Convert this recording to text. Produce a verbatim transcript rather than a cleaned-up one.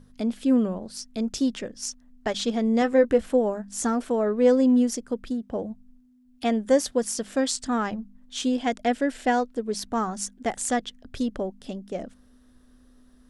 and funerals and teachers, but she had never before sung for a really musical people. And this was the first time she had ever felt the response that such people can give.